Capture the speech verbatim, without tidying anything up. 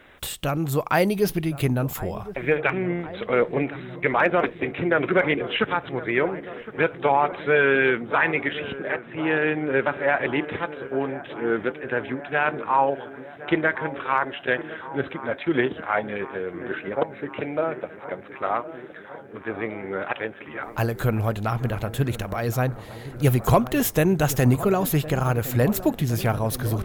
dann so einiges mit den Kindern vor. Wir dann äh, uns gemeinsam mit den Kindern rübergehen ins Schifffahrtsmuseum, wird dort äh, seine Geschichten erzählen, äh, was er erlebt hat und äh, wird interviewt werden auch. Kinder können Fragen stellen und es gibt natürlich eine äh, Bescherung für Kinder, das ist ganz klar. Und wir singen äh, Adventslieder. Alle können heute Nachmittag natürlich dabei sein. Ja, wie kommt es denn, dass der Nikolaus sich gerade Flensburg dieses Jahr rausgesucht hat?